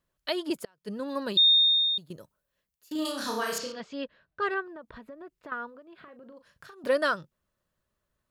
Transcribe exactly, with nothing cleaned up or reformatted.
ꯑꯩꯒꯤ ꯆꯥꯛꯇ ꯅꯨꯡ ꯑꯃ ꯌꯥꯎꯔꯦ꯫ ꯀꯩꯒꯤꯅꯣ? ꯆꯦꯡ ꯍꯋꯥꯏꯁꯤꯡ ꯑꯁꯤ ꯀꯔꯝꯅ ꯐꯖꯅ ꯆꯥꯝꯒꯅꯤ ꯍꯥꯏꯕꯗꯨ ꯈꯪꯗ꯭ꯔꯥ ꯅꯪ?